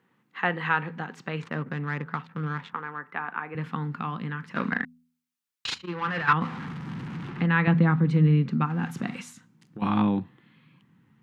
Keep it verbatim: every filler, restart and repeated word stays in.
had had that space open right across from the restaurant I worked at. I get a phone call in October. She wanted out, and I got the opportunity to buy that space. Wow.